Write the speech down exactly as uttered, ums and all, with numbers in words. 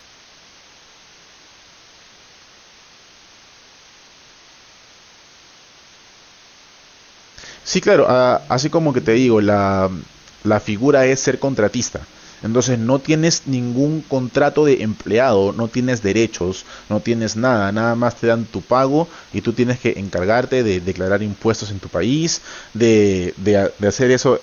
Sí, claro, ah, así como que te digo, la, la figura es ser contratista. Entonces no tienes ningún contrato de empleado, no tienes derechos, no tienes nada, nada más te dan tu pago y tú tienes que encargarte de declarar impuestos en tu país, de, de, de hacer eso